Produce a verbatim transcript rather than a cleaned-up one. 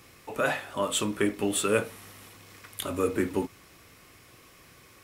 like some people say. I've heard people